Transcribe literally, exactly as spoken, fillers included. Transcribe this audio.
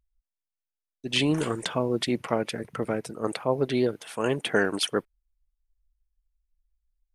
The Gene Ontology Project provides an ontology of defined terms representing